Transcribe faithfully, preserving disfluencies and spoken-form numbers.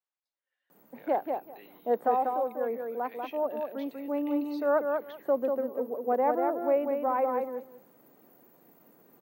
Yeah. yeah. It's also very flexible and free-swinging syrup, so that the, whatever way the riders